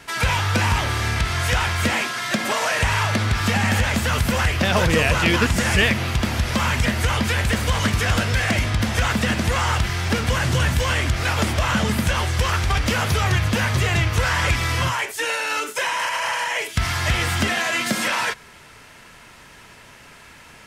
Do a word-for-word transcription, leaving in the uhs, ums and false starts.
Hell yeah, dude, this is sick.